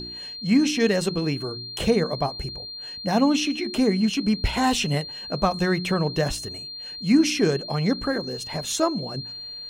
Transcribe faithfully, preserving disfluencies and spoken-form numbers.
You should, as a believer, care about people. Not only should you care, you should be passionate about their eternal destiny. You should, on your prayer list, have someone